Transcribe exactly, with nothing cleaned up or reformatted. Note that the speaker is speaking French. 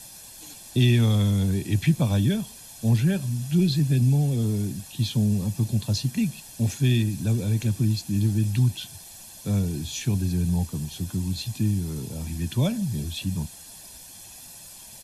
Et, euh, et puis par ailleurs, on gère deux événements euh, qui sont un peu contracycliques. On fait, là, avec la police, des levées de doute euh, sur des événements comme ceux que vous citez, euh, à Rive-Étoile, mais aussi dans